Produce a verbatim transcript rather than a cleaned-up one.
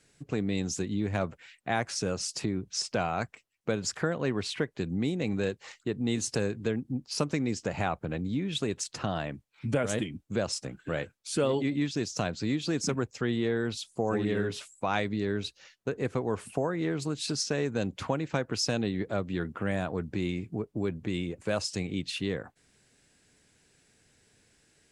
simply means that you have access to stock, but it's currently restricted, meaning that it needs to, there, something needs to happen. And usually it's time. Vesting. Right? Vesting, right. So usually it's time. So usually it's over three years, four, four years, years, five years. If it were four years, let's just say, then twenty-five percent of your, of your grant would be would be vesting each year.